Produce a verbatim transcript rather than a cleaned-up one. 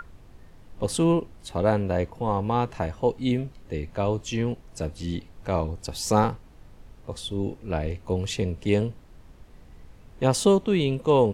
牧师带咱来看马太福音第九章十二到十三。牧师来讲圣经。耶稣对因讲：